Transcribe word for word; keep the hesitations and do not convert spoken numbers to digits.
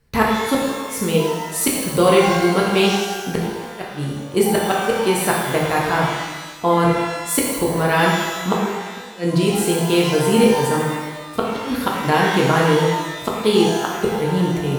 اس میں سکھ دور حکومت میں اس دفعہ کے ساتھ رہتا تھا اور سکھ حکمران رنجیت سنگھ کے وزیر اعظم فقیر خاندان کے بانی فقیر عبدالرحیم تھے۔